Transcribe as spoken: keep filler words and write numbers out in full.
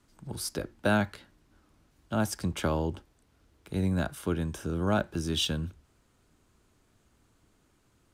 We'll step back, nice controlled, getting that foot into the right position.